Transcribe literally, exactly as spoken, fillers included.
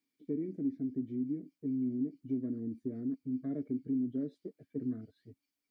L'esperienza di Sant'Egidio, ognuno, giovane o anziano, impara che il primo gesto è fermarsi.